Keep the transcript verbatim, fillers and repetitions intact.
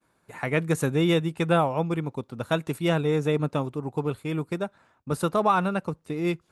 حاجات جسدية دي كده عمري ما كنت دخلت فيها، اللي هي زي ما انت ما بتقول ركوب الخيل وكده. بس طبعا انا كنت ايه،